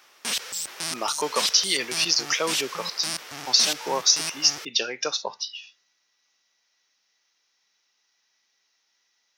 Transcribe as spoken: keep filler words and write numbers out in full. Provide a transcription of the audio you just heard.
Marco Corti est le fils de Claudio Corti, ancien coureur cycliste et directeur sportif.